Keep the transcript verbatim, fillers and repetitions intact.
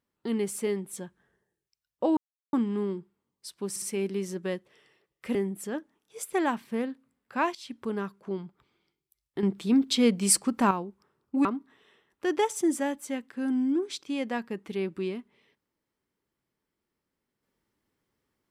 în esență. O, nu, spuse Elizabeth, credință este la fel ca și până acum. În timp ce discutau, William dădea senzația că nu știe dacă trebuie